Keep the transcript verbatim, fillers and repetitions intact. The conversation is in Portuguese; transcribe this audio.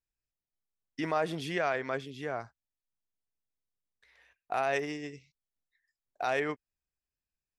Imagem de I A, imagem de I A. Aí, aí eu,